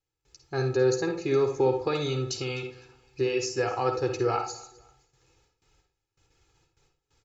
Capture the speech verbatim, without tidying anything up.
And uh, thank you for pointing this out to us.